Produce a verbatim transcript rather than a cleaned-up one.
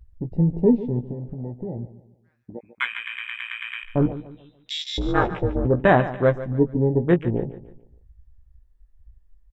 The temptation came from within. And the best rested with the individual.